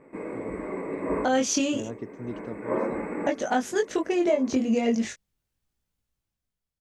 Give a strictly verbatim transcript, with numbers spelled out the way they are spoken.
Aa, şey Merak ettiğin de kitap varsa. aslında çok eğlenceli geldi şu